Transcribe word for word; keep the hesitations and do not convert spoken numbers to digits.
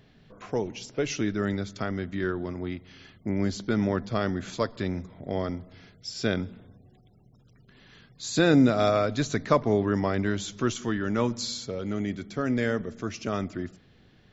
approach, especially during this time of year when we when we spend more time reflecting on sin. Sin, uh, just a couple reminders. First, for your notes, uh, no need to turn there, but First John three